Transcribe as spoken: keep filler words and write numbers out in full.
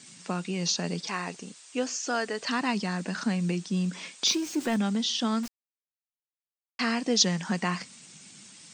اتفاقی اشاره کردیم. یا ساده تر اگر بخوایم بگیم چیزی به نام شانس کرد ژن‌ها دخیل